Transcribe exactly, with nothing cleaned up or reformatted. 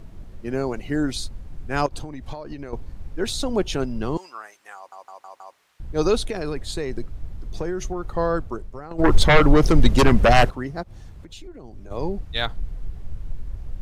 you know, and here's now Tony Pollard. You know, there's so much unknown right now. You know, those guys, like say, the, the players work hard. Britt Brown works hard with them to get him back rehab, but you don't know. Yeah.